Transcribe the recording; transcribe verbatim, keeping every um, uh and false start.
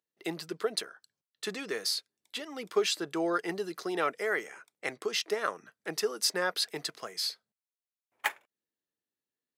into the printer. To do this, gently push the door into the cleanout area and push down until it snaps into place.